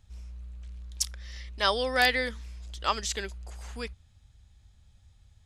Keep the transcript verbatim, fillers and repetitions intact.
Now, Will Ryder, I'm just gonna quick